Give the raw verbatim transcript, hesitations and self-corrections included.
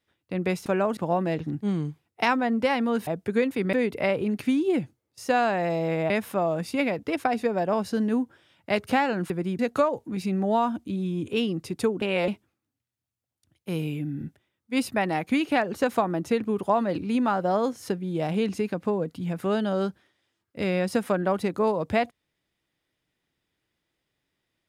den bedste får lov til råmælken. Mm. Er man derimod begyndt ved med af en kvie, så øh, for cirka, det er faktisk ved at være et år siden nu, at kalven får værdi til at gå ved sin mor i en til to dage. Øh, hvis man er kvikalv, så får man tilbudt råmælk lige meget hvad, så vi er helt sikre på, at de har fået noget. Øh, og så får den lov til at gå og patte.